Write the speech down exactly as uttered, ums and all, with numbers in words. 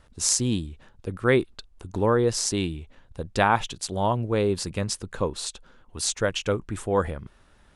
The sea, the great, the glorious sea, that dashed its long waves against the coast, was stretched out before him.